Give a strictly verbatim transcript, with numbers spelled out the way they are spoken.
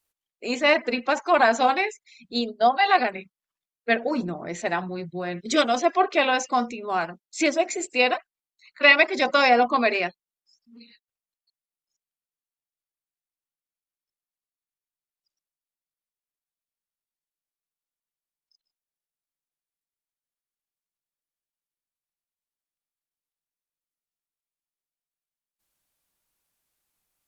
Hice de tripas corazones y no me la gané. Pero, uy, no, ese era muy bueno. Yo no sé por qué lo descontinuaron. Si eso existiera, créeme que yo todavía lo comería.